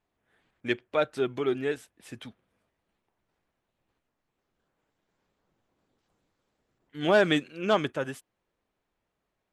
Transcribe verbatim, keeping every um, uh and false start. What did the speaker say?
Les pâtes bolognaises, c'est tout. Ouais, mais non, mais t'as des